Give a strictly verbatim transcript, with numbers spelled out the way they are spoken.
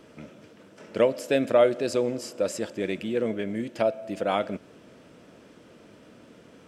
Trotzdem freut es uns, dass sich die Regierung bemüht hat, die Fragen